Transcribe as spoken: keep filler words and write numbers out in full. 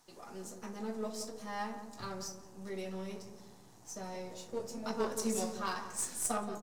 ones, and then I've lost a pair, and I was really annoyed. So she bought two more I bought two more packs. Some